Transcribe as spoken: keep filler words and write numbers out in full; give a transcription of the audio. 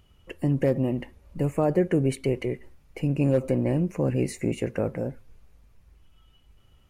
and pregnant, the father to be stated, thinking of the name for his future daughter.